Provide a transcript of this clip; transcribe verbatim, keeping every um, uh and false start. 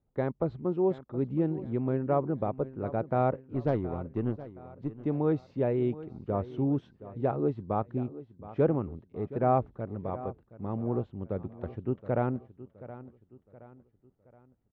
Campus منٛز اوس قٲدیَن یہِ مانٛراونہٕ باپتھ لگاتار اِزاہ یِوان دِنہٕ زِ تِم ٲسۍ سی آئی اے یِکۍ جاسوٗس یا ٲسۍ باقٕے جرمن ہُنٛد اعتراف کرنہٕ باپتھ معموٗلس مُطٲبِق تشدُد کران۔